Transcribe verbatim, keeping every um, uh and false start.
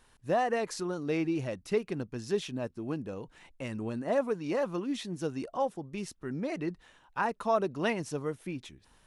That excellent lady had taken a position at the window, and whenever the evolutions of the awful beast permitted, I caught a glance of her features.